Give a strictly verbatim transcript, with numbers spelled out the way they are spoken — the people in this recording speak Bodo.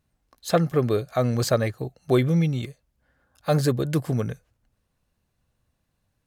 सानफ्रोमबो आं मोसानायखौ बयबो मिनियो। आं जोबोद दुखु मोनो।